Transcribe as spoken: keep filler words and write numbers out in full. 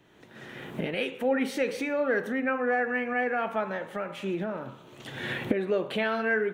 And eight forty-six, see those are three numbers I rang right off on that front sheet, huh? Here's a little calendar.